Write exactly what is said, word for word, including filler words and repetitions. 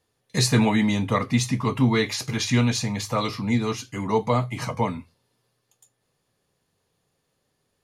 Este movimiento artístico tuvo expresiones en Estados Unidos, Europa y Japón.